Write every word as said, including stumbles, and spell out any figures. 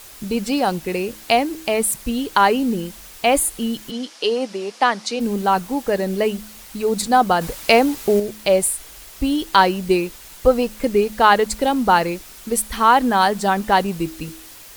Digi ਅੰਕੜੇ M S P ਆਈ ਨੇ S E ਈ ਏ ਦੇ ਢਾਂਚੇ ਨੂੰ ਲਾਗੂ ਕਰਨ ਲਈ ਯੋਜਨਾਬੱਧ ਐੱਮ ਓ ਐੱਸ ਪੀ ਆਈ ਦੇ ਭਵਿੱਖ ਦੇ ਕਾਰਜਕ੍ਰਮ ਬਾਰੇ ਵਿਸਥਾਰ ਨਾਲ ਜਾਣਕਾਰੀ ਦਿੱਤੀ।